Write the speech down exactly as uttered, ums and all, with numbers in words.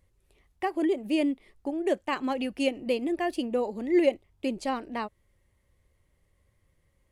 Các huấn luyện viên cũng được tạo mọi điều kiện để nâng cao trình độ huấn luyện, tuyển chọn, đào